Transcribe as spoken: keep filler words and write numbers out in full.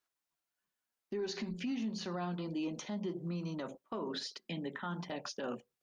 There is confusion surrounding the intended meaning of "post" in the context of